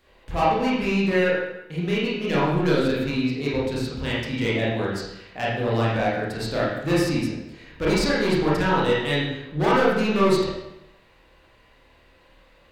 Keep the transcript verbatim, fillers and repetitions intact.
Probably be there, he maybe, you know, who knows if he's able to supplant T J Edwards at middle linebacker to start this season. But he certainly is more talented, and one of the most